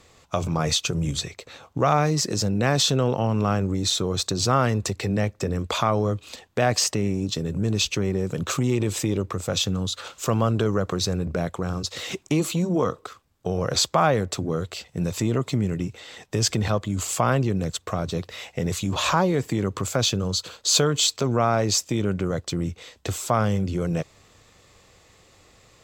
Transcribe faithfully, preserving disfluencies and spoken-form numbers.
of Maestro Music. Rise is a national online resource designed to connect and empower backstage and administrative and creative theater professionals from underrepresented backgrounds. If you work or aspire to work in the theater community, this can help you find your next project. And if you hire theater professionals, search the Rise Theater Directory to find your next